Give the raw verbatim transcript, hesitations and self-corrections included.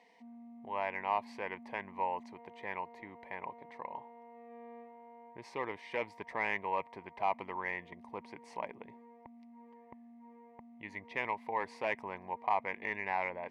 will add an offset of ten volts with the channel two panel control. This sort of shoves the triangle up to the top of the range and clips it slightly. Using channel four cycling will pop it in and out of that